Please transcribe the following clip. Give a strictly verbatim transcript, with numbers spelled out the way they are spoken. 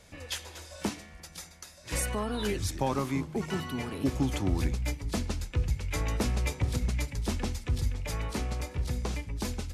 Sporovi, Sporovi u kulturi. U kulturi.